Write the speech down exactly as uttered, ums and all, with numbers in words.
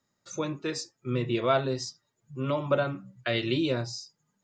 Fuentes medievales nombran a Elías